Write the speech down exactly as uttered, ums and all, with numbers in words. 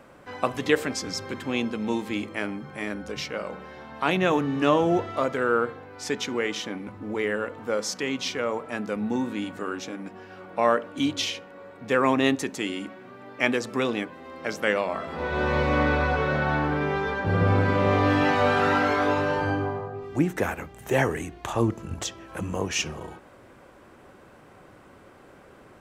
of the differences between the movie and, and the show. I know no other situation where the stage show and the movie version are each their own entity and as brilliant as they are. We've got a very potent emotional